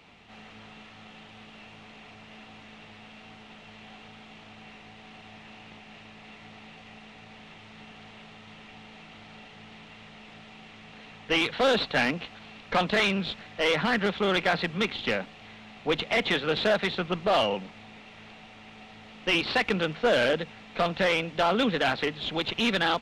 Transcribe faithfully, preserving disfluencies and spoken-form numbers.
The first tank contains a hydrofluoric acid mixture which etches the surface of the bulb. The second and third contain diluted acids which even out